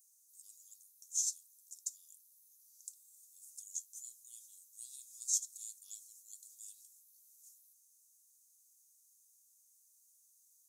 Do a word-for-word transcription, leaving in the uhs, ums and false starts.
one hundred percent of the time. If there's a program you really must get, I would recommend